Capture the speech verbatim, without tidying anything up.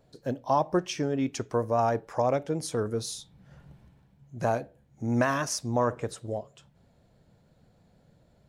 an opportunity to provide product and service that mass markets want.